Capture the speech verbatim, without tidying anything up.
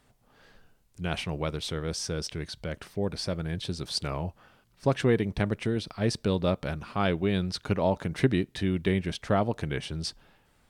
The National Weather Service says to expect four to seven inches of snow. Fluctuating temperatures, ice buildup, and high winds could all contribute to dangerous travel conditions.